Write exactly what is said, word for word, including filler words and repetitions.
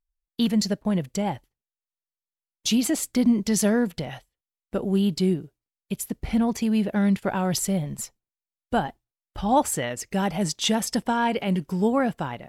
even to the point of death. Jesus didn't deserve death, but we do. It's the penalty we've earned for our sins. But Paul says God has justified and glorified